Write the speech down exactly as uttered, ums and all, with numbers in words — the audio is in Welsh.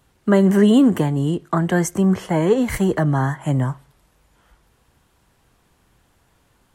Mae'n flin gen i, ond does dim lle i chi yma heno.